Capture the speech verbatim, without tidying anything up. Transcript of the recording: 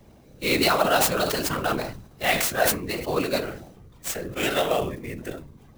ఏది ఎవరు రాశారో తెలిసి ఉండాలి. ఎక్స్ రాసింది ఓలు గారు. సరిపోయినా బాబు మీ ఇద్దరు.